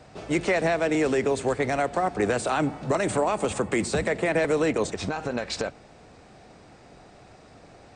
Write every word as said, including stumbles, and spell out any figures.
You can't have any illegals working on our property. That's, I'm running for office, for Pete's sake. I can't have illegals. It's not the next step.